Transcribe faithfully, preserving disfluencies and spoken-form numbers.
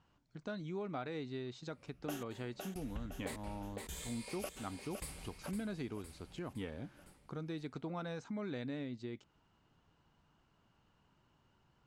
일단 이월 말에 이제 시작했던 러시아의 침공은 예. 어, 동쪽, 남쪽, 북쪽 삼 면에서 이루어졌었죠. 예. 그런데 이제 그 동안에 삼월 내내 이제